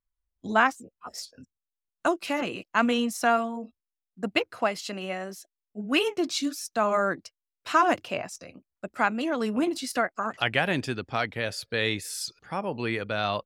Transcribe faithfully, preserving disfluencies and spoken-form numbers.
Lots of questions. Okay. I mean, so the big question is, when did you start podcasting? But primarily, when did you start podcasting? I got into the podcast space probably about